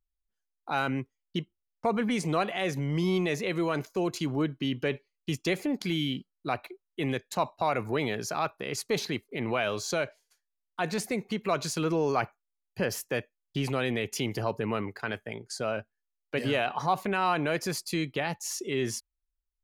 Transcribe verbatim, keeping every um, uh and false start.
Um, he probably is not as mean as everyone thought he would be, but he's definitely like in the top part of wingers out there, especially in Wales. So I just think people are just a little like pissed that he's not in their team to help them win kind of thing. So, but yeah, yeah half an hour notice to Gats is